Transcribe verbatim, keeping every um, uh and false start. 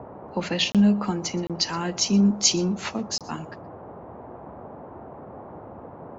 Professional Continental Team Team Volksbank.